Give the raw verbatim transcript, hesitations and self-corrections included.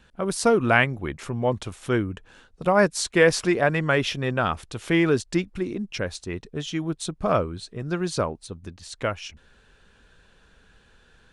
I was so languid from want of food that I had scarcely animation enough to feel as deeply interested as you would suppose in the results of the discussion.